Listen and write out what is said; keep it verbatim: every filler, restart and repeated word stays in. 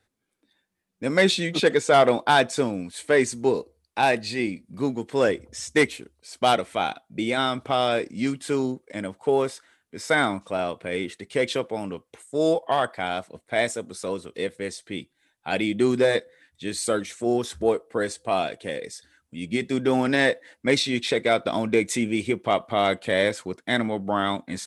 Now make sure you check us out on iTunes, Facebook, I G, Google Play, Stitcher, Spotify, Beyond Pod, YouTube, and of course, the SoundCloud page to catch up on the full archive of past episodes of F S P. How do you do that? Just search Full Sport Press Podcast. When you get through doing that, make sure you check out the On Deck T V Hip Hop Podcast with Animal Brown and